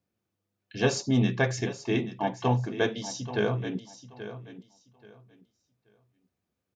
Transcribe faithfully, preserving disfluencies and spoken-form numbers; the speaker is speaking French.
Jasmine est acceptée en tant que baby-sitter d'une